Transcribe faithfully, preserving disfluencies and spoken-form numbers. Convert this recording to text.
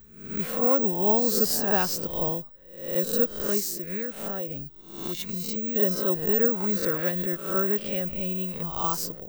Before the walls of Sebastopol, there took place severe fighting, which continued until bitter winter rendered further campaigning impossible.